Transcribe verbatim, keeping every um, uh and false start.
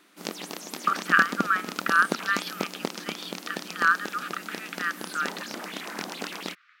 Aus der allgemeinen Gasgleichung ergibt sich, dass die Ladeluft gekühlt werden sollte.